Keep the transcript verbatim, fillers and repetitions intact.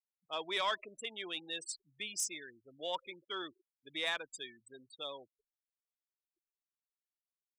Uh, we are continuing this B series and walking through the Beatitudes, and so